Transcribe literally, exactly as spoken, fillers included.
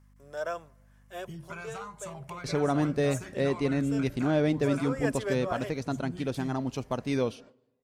Seguramente eh, tienen diecinueve, veinte, veintiún puntos, que parece que están tranquilos y han ganado muchos partidos